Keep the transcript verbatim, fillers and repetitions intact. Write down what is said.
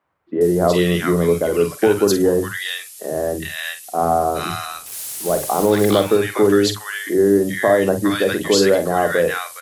G eighty, however you want to look at it, but it's four quarter game. And, um, like, I'm only in my first quarter. You're in probably like your second quarter right now, but